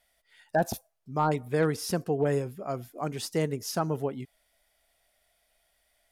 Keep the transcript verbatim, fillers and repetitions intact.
That's my very simple way of, of understanding some of what you